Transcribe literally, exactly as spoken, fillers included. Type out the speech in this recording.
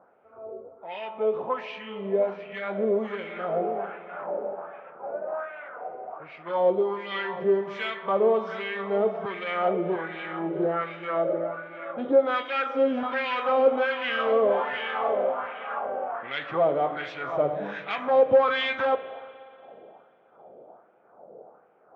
آب خوشی از گلوی من اشغالونایی که امشب برا زینب بلند میگن دیگه نفسش بالا نمیاد اونایی که عقب نشستن اما بار یه دب